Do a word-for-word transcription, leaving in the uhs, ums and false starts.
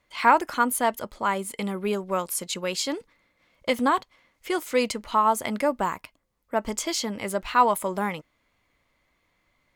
how the concept applies in a real-world situation? If not, feel free to pause and go back. Repetition is a powerful learning.